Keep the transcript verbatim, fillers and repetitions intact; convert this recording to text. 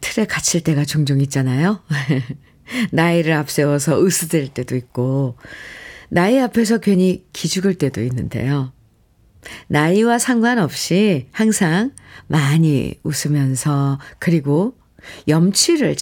틀에 갇힐 때가 종종 있잖아요. 나이를 앞세워서 으스댈 때도 있고 나이 앞에서 괜히 기죽을 때도 있는데요. 나이와 상관없이 항상 많이 웃으면서 그리고 염치를